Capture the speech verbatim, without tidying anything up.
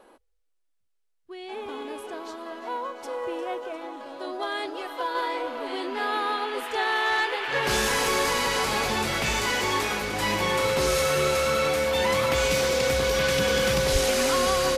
We're gonna start to be again the one you find when all is done and